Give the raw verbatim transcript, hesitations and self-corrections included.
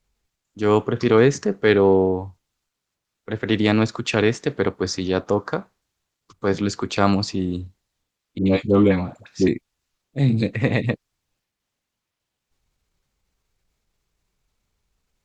Yo prefiero este, pero preferiría no escuchar este, pero pues si ya toca, pues lo escuchamos y, y no hay problema. Sí.